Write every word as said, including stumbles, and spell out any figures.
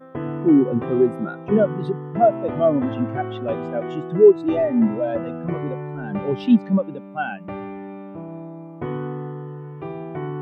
cool and charisma. Do you know, there's a perfect moment which encapsulates that, which is towards the end where they've come up with a plan, or she's come up with a plan.